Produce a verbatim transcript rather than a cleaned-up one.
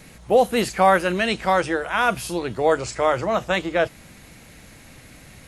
Both these cars and many cars here are absolutely gorgeous cars. I want to thank you guys.